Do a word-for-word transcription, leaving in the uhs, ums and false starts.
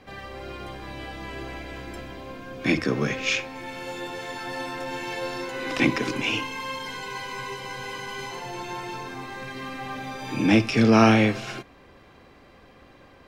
Make a wish. Think of me. And make your life